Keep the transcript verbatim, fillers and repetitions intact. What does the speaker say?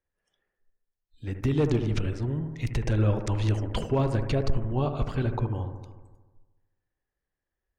Les délais de livraison étaient alors d'environ trois à quatre mois après la commande.